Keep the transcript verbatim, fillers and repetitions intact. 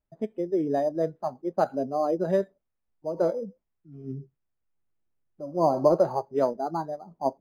thích cái gì là em lên phòng kỹ thuật là nó ấy rồi hết. Mỗi tội ừ. Đúng rồi, mỗi tội họp nhiều đã mà em ạ, họp